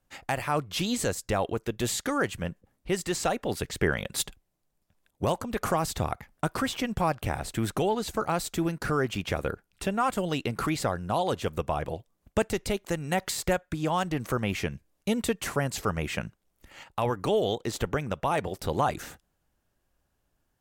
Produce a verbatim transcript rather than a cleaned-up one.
at how Jesus dealt with the discouragement his disciples experienced. Welcome to Crosstalk, a Christian podcast whose goal is for us to encourage each other to not only increase our knowledge of the Bible, but to take the next step beyond information into transformation. Our goal is to bring the Bible to life.